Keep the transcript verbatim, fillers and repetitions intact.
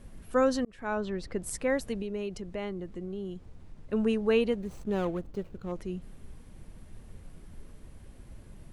Frozen trousers could scarcely be made to bend at the knee, and we waded the snow with difficulty.